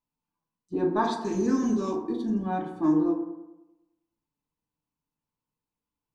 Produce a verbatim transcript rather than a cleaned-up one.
Hja barstte hielendal útinoar fan lop.